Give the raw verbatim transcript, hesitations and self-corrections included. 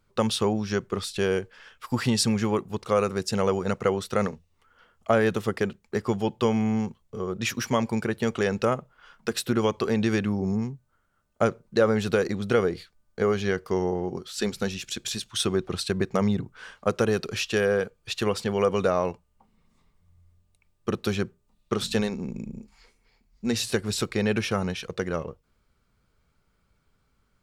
tam jsou, že prostě v kuchyni si můžu odkládat věci na levou i na pravou stranu. A je to fakt jako o tom, když už mám konkrétního klienta, tak studovat to individuum. A já vím, že to je i u zdravých, jo, že jako se jim snažíš při, přizpůsobit prostě byt na míru. A tady je to ještě, ještě vlastně o level dál. Protože prostě ne, nejsi tak vysoký, nedošáhneš a tak dále.